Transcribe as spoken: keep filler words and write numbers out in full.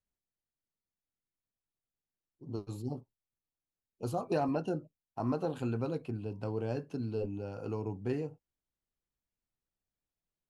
بالظبط. يا صاحبي عامة، عامة خلي بالك الدوريات ال- ال- الأوروبية